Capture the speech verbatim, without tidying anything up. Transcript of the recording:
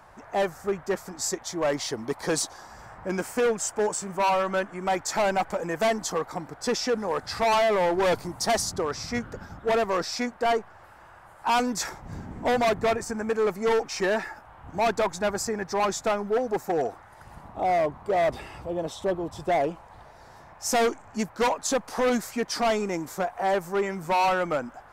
every different situation, because in the field sports environment you may turn up at an event or a competition or a trial or a working test or a shoot, whatever, a shoot day, and oh my god, it's in the middle of Yorkshire, my dog's never seen a dry stone wall before. Oh god, we're going to struggle today. So you've got to proof your training for every environment.